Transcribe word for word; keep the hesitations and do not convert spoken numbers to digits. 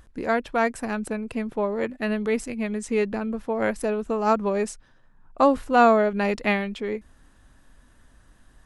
The archwag Samson came forward, and embracing him as he had done before, said with a loud voice, "O flower of knight errantry!"